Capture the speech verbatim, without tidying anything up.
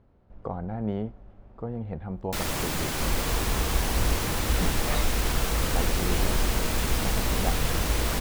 ก่อนหน้านี้ก็ยังเห็นทำตัวปกติอยู่แต่ทีนี้แบบ